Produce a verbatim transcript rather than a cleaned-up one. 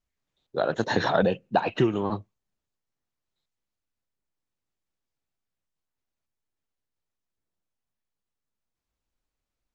gọi là có thể gọi là đại cương luôn không?